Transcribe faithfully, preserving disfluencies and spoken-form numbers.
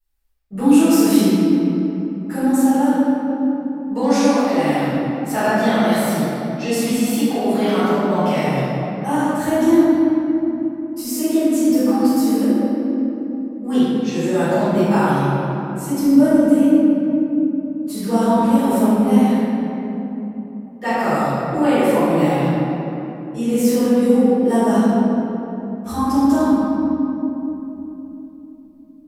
Bonjour Sophie, comment ça va? Bonjour Claire, ça va bien, merci. Je suis ici pour ouvrir un compte bancaire. Ah, très bien. Tu sais quel type de compte tu veux? Oui, je veux un compte d'épargne. C'est une bonne idée. Tu dois remplir un formulaire. D'accord, où est le formulaire? Il est sur le bureau, là-bas. Prends ton temps.